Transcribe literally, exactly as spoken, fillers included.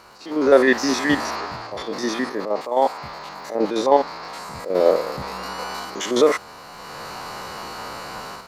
Si vous avez dix-huit, entre dix-huit et vingt ans, vingt-deux ans, euh, je vous offre